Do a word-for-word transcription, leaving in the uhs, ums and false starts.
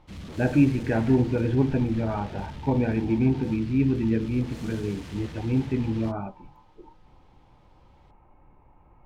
La fisica dunque risulta migliorata, come il rendimento visivo degli ambienti presenti, nettamente migliorati.